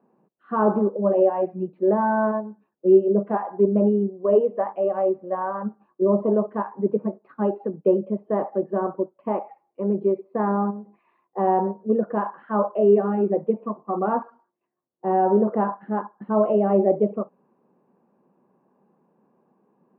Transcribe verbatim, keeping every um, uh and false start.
how do all A Is need to learn. We look at the many ways that A Is learn. We also look at the different types of data set, for example, text, images, sound. Um, we look at how A Is are different from us. Uh, we look at how, how A Is are different